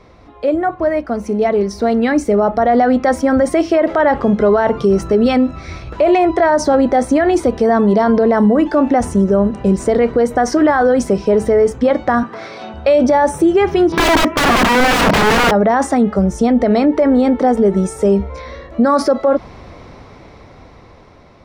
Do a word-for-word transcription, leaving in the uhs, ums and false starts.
Él no puede conciliar el sueño y se va para la habitación de Seher para comprobar que esté bien. Él entra a su habitación y se queda mirándola muy complacido. Él se recuesta a su lado y Seher se despierta. Ella sigue fingiendo que la abraza inconscientemente mientras le dice: no soporto